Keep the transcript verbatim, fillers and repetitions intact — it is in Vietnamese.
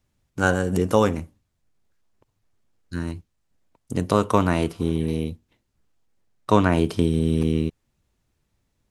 Là đến tôi này. Này, đến tôi câu này thì câu này thì